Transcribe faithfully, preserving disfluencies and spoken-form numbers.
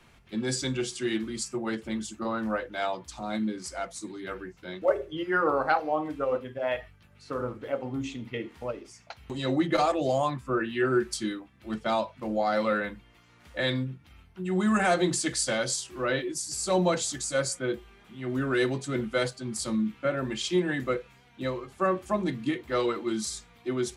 in this industry, at least the way things are going right now, time is absolutely everything. What year or how long ago did that sort of evolution take place? You know, we got along for a year or two without the Weiler, and and you know, we were having success, right? It's so much success that, you know, we were able to invest in some better machinery, but you know, from from the get-go, it was it was